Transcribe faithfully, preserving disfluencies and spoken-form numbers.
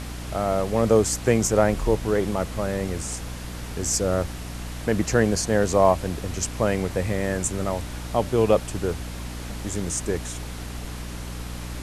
Uh, one of those things that I incorporate in my playing is, is uh, maybe turning the snares off and, and just playing with the hands, and then I'll, I'll build up to the using the sticks.